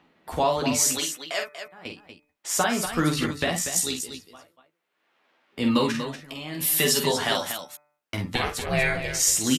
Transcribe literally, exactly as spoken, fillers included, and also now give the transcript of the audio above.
quality sleep every night. Science proves your best sleep is emotional and physical health. And that's where sleep